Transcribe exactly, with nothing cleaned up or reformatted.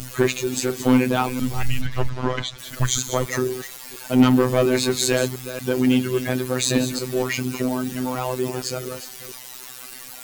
Christians have pointed out that I need to come to Christ, which is quite true. A number of others have said that we need to repent of our sins, abortion, porn, immorality, et cetera.